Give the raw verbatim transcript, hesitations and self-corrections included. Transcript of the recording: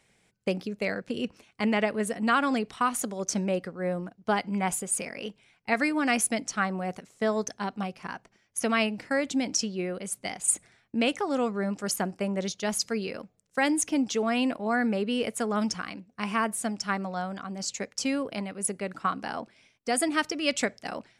thank you, therapy, and that it was not only possible to make room, but necessary. Everyone I spent time with filled up my cup. So my encouragement to you is this: make a little room for something that is just for you. Friends can join, or maybe it's alone time. I had some time alone on this trip too, and it was a good combo. Doesn't have to be a trip though.